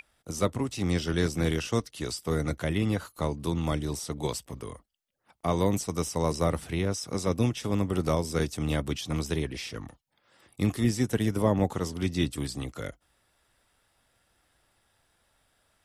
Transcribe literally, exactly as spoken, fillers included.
За прутьями железной решетки, стоя на коленях, колдун молился Господу. Алонсо де Салазар Фриас задумчиво наблюдал за этим необычным зрелищем. Инквизитор едва мог разглядеть узника.